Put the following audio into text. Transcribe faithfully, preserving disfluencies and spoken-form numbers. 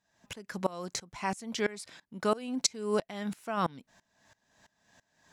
applicable to passengers going to and from.